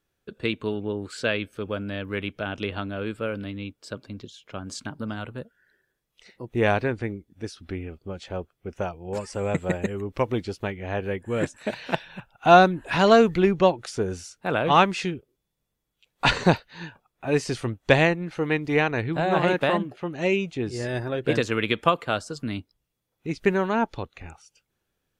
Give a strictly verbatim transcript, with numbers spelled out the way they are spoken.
that people will save for when they're really badly hungover and they need something to try and snap them out of it? Yeah, I don't think this would be of much help with that whatsoever. It would probably just make a headache worse. Um, hello, Blue Boxers. Hello. I'm sure. This is from Ben from Indiana, who we've uh, not hey, heard Ben. from from ages. Yeah, hello, Ben. He does a really good podcast, doesn't he? He's been on our podcast.